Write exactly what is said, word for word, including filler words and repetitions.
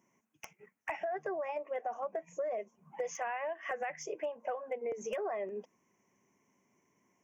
I heard the land where the hobbits live, the Shire, has actually been filmed in New Zealand.